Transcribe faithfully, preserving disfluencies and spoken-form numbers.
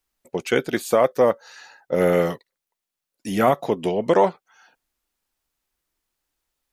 po četiri sata e, jako dobro.